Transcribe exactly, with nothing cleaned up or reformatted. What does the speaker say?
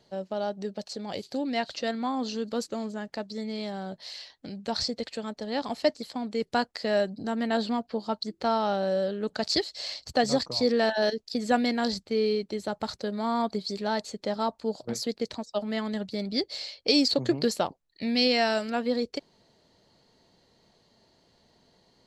euh, voilà, de bâtiments et tout. Mais actuellement, je bosse dans un cabinet euh, d'architecture intérieure. En fait, ils font des packs euh, d'aménagement pour habitat euh, locatif, c'est-à-dire D'accord. qu'ils euh, qu'ils aménagent des, des appartements, des villas, et cetera, pour Oui. ensuite les transformer en Airbnb. Et ils s'occupent Mhm. de ça. Mais euh, la vérité,